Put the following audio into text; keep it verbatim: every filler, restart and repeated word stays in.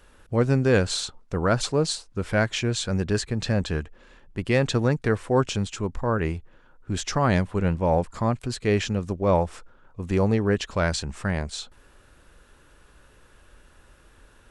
More than this, the restless, the factious, and the discontented began to link their fortunes to a party whose triumph would involve confiscation of the wealth of the only rich class in France.